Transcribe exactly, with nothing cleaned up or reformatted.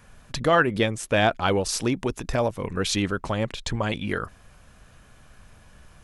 To guard against that, I will sleep with the telephone receiver clamped to my ear.